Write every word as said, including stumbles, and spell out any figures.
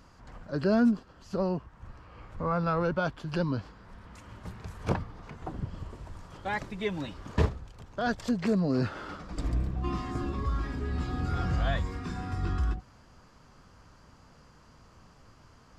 again, so we're on our way back to Gimli. Back to Gimli. Back to Gimli.